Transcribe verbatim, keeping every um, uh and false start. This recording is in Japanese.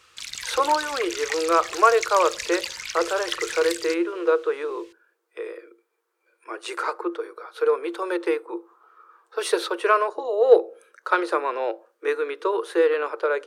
そのように自分が生まれ変わって新しくされているんだという、えーまあ、自覚というか、それを認めていく。そしてそちらの方を神様の恵みと聖霊の働き